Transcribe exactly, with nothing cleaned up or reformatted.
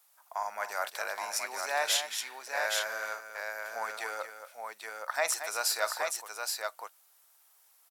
a magyar televíziózás, hogy, hogy a helyzet az az, hogy akkor